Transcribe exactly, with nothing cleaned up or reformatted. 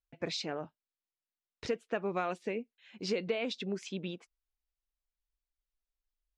Pršelo. Představoval si, že déšť musí být